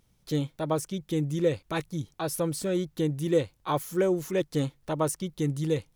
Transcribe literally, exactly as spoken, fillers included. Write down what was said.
Ken Tabaski ken dilɛ. Paki, Assomption yi ken dilɛ. Aflɛ wu flɛ ken Tabaski ken dilɛ.